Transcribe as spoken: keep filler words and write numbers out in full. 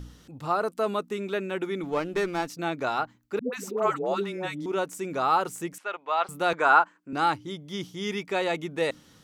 ಭಾರತ ಮತ್ ಇಂಗ್ಲೆಂಡ್ ನಡುವಿನ್ one day ಮ್ಯಾಚ್ನಾಗ Chris broad ಬೌಲಿಂಗ್ನ್ಯಾಗ್ Yuvraj Singh R sixer ಬಾರ್ಸ್ದಾಗ ನಾ ಹಿಗ್ಗಿ ಹೀರಿಕಾಯ್ ಆಗಿದ್ದೆ.